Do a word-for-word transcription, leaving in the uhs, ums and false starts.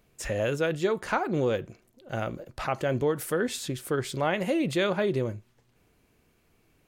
says uh, Joe Cottonwood. Um, popped on board first. He's first in line. Hey, Joe, how you doing?